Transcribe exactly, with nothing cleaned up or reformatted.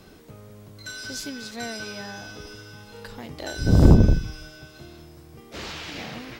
This seems very, uh, kind of, you know,